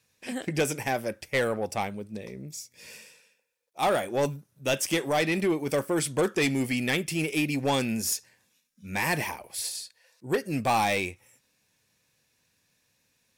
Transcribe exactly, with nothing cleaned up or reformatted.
who doesn't have a terrible time with names. All right, well, let's get right into it with our first birthday movie, nineteen eighty-one's Madhouse, written by